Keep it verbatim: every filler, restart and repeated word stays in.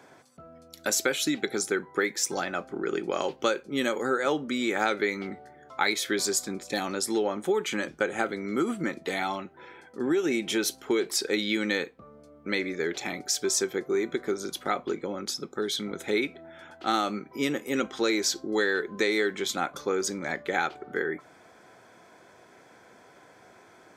especially because their brakes line up really well. But, you know, her L B having ice resistance down is a little unfortunate, but having movement down really just puts a unit, maybe their tank specifically, because it's probably going to the person with hate, um, in, in a place where they are just not closing that gap very